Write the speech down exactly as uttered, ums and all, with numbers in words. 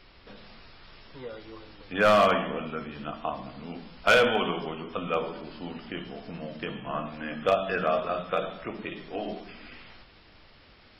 या अय्युहल्लज़ीना आमनू, ऐ वो लोगों जो अल्लाह और रसूल के हुक्मों के मानने का इरादा कर चुके हो,